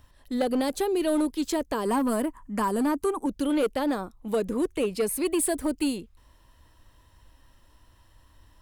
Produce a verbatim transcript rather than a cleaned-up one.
लग्नाच्या मिरवणुकीच्या तालावर दालनातून उतरून येताना वधू तेजस्वी दिसत होती.